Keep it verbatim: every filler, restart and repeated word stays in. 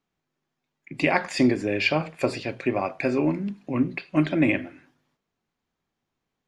Die Aktiengesellschaft versichert Privatpersonen und Unternehmen.